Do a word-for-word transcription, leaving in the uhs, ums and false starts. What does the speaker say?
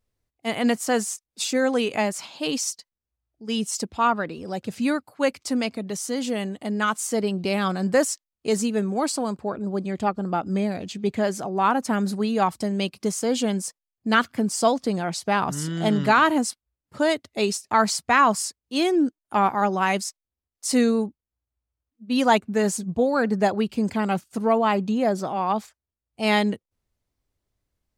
And, and it says, surely as haste leads to poverty. Like if you're quick to make a decision and not sitting down, and this is even more so important when you're talking about marriage, because a lot of times we often make decisions not consulting our spouse. Mm. And God has put a, our spouse in uh, our lives to be like this board that we can kind of throw ideas off and